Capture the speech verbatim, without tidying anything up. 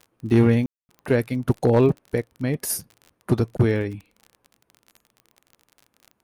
during tracking to call packmates to the query.